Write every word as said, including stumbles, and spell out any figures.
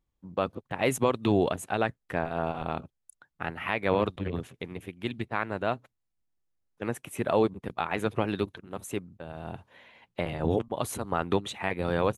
ب- كنت عايز برضو أسألك آه، عن حاجة برضو في- إن في الجيل بتاعنا ده في ناس كتير قوي بتبقى عايزة تروح لدكتور نفسي ب- آه، وهم أصلا ما عندهمش حاجة، هي